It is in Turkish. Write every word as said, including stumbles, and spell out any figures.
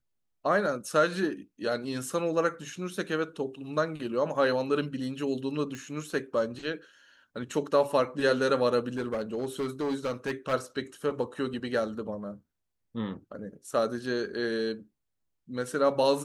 Aynen, sadece yani insan olarak düşünürsek evet toplumdan geliyor ama hayvanların bilinci olduğunu da düşünürsek bence hani çok daha farklı yerlere varabilir bence. O sözde o yüzden tek perspektife bakıyor gibi geldi bana. Hı. Hani sadece e, mesela bazı